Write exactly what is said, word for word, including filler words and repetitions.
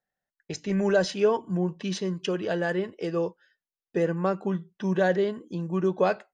Estimulazio multisentsorialaren edo permakulturaren ingurukoak